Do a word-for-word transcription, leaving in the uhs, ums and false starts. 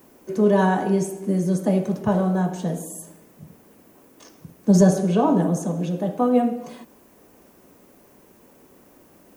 która jest, zostaje podpalona przez no, zasłużone osoby, że tak powiem.